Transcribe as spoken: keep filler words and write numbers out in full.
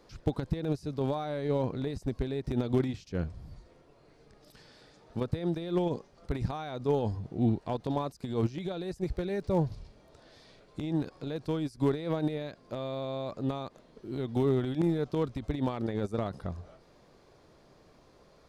po katerem se dovajajo lesni peleti na gorišče. V tem delu prihaja do avtomatskega vžiga lesnih peletov in le to izgorevanje na gorilni retorti primarnega zraka.